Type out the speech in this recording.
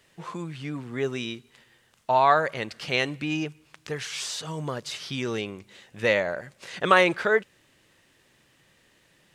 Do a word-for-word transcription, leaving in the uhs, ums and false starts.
who you really are and can be, there's so much healing there. And my encouragement